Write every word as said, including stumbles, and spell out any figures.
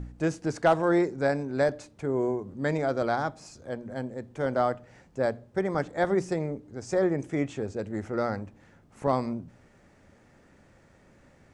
This discovery then led to many other labs, and, and it turned out that pretty much everything, the salient features that we've learned from